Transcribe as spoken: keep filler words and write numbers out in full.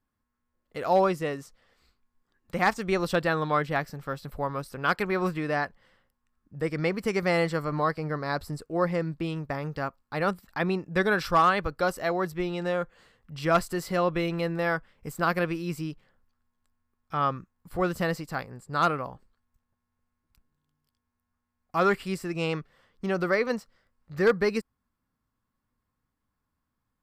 It always is. They have to be able to shut down Lamar Jackson first and foremost. They're not going to be able to do that. They can maybe take advantage of a Mark Ingram absence or him being banged up. I don't. I mean, they're going to try, but Gus Edwards being in there, Justice Hill being in there, it's not going to be easy um, for the Tennessee Titans. Not at all. Other keys to the game, you know, the Ravens, their biggest